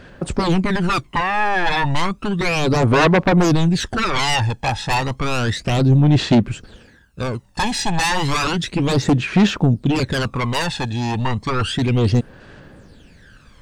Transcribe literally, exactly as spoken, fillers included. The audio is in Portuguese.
Por exemplo, ele vetou o aumento da, da verba para merenda escolar repassada para estados e municípios. É, tem sinais aí de que vai ser difícil cumprir aquela promessa de manter o auxílio emergencial?